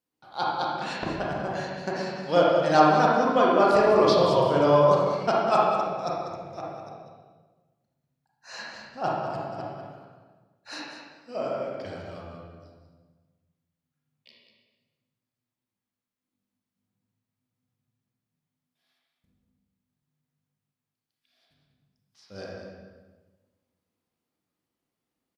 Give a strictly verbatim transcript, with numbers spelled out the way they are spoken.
Bueno, en alguna curva igual cierro los ojos, pero Ay, caramba. Sí.